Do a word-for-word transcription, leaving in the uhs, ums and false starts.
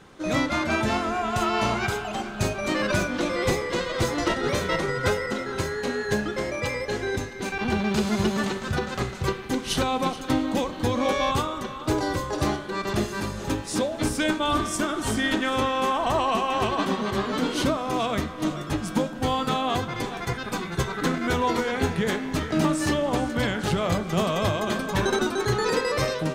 Puxava corcoroma, sol se mansa sinja, šaj zbog mona, melovenge, a so me žana.